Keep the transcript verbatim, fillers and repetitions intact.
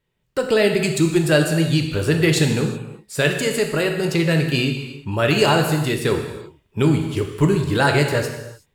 కొత్త క్లయింట్కి చూపించాల్సిన ఈ ప్రెజెంటేషన్ను సరిచేసే ప్రయత్నం చేయడానికి మరీ ఆలస్యం చేసావు. నువ్వు ఎప్పుడూ ఇలాగే చేస్తావు.